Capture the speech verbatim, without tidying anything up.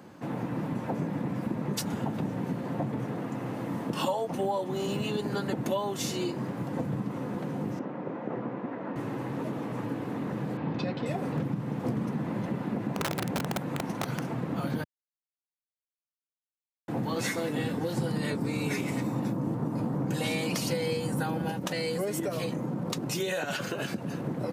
Oh boy, we ain't even on the bullshit. Check it out. What's on that? What's on that mean? Black shades on my face. What's that? Yeah.